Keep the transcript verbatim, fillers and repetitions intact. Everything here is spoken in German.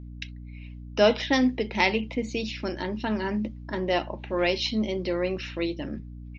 Deutschland beteiligte sich von Anfang an an der Operation Enduring Freedom.